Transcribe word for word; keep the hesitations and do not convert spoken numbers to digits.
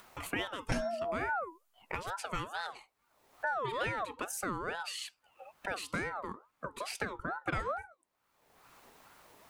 Fala, pessoal! A gente vai ver um milhão de pessoas postando o que estão comprando